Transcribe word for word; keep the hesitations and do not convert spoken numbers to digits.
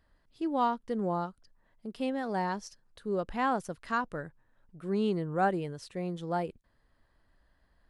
He walked and walked, and came at last to a palace of copper, green and ruddy in the strange light.